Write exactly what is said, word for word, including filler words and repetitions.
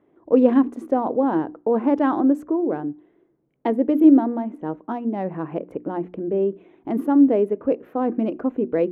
or you have to start work, or head out on the school run. As a busy mum myself, I know how hectic life can be, and some days a quick five-minute coffee break